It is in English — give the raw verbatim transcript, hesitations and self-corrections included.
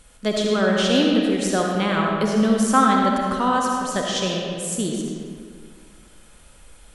That you are ashamed of yourself now is no sign that the cause for such shame has ceased.